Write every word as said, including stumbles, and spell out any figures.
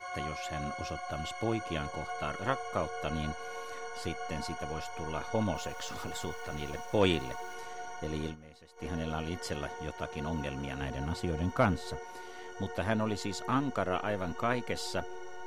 että jos hän osoittaa myös poikiaan kohtaan rakkautta, niin sitten siitä voisi tulla homoseksuaalisuutta niille pojille. Eli ilmeisesti hänellä oli itsellä jotakin ongelmia näiden asioiden kanssa. Mutta hän oli siis ankara aivan kaikessa